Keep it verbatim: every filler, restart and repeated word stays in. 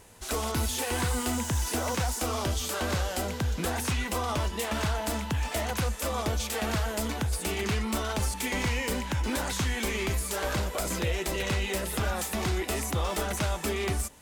Кончен, долгосрочно, на сегодня это точка. Снимем маски, наши лица, последнее здравствуй и снова забыть.